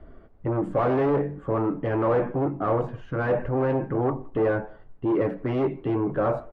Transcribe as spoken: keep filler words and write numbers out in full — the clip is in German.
Im Falle von erneuten Ausschreitungen droht der DFB dem Gast